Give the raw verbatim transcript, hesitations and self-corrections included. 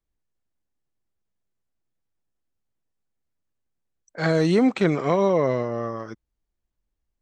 آه يمكن اه